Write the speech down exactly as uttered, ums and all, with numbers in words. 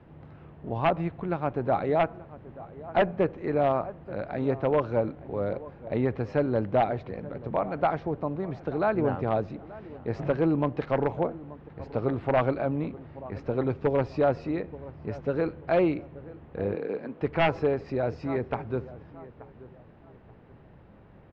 وهذه كلها تداعيات أدت إلى أن يتوغل وأن يتسلل داعش، لأن باعتبار أن داعش هو تنظيم استغلالي وانتهازي، يستغل المنطقة الرخوة، يستغل الفراغ الأمني، يستغل الثغرة السياسية، يستغل أي انتكاسة سياسية تحدث